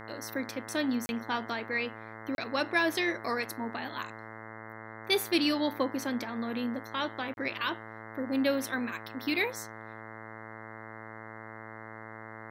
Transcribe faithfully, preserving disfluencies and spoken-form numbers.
for tips on using Cloud Library through a web browser or its mobile app. This video will focus on downloading the Cloud Library app for Windows or Mac computers.